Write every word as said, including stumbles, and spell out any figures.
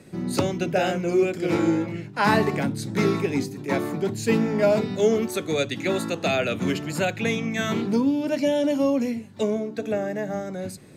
sondern dann nur grün. All die ganzen Pilgeris, die dürfen dort singen. Und sogar die Klostertaler, wurscht wie's auch klingen. Nur der kleine Roli und der kleine Hannes.